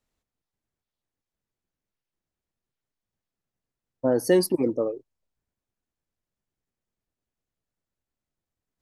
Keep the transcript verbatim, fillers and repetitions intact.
हाँ, सेंस नहीं बनता भाई।